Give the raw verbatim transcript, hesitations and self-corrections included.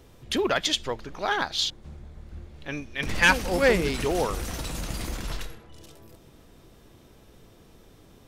Dude, I just broke the glass. And, and half no opened the door.